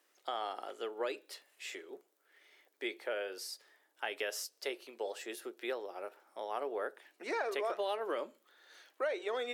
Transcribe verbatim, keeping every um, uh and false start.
uh, the right shoe, because I guess taking both shoes would be a lot of a lot of work. Yeah, take up a lot of room. Right, you only need